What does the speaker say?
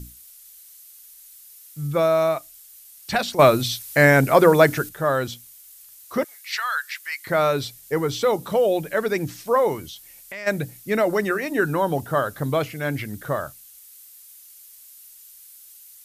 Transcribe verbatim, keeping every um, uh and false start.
the Teslas and other electric cars couldn't charge because it was so cold, everything froze. And, you know, when you're in your normal car, combustion engine car,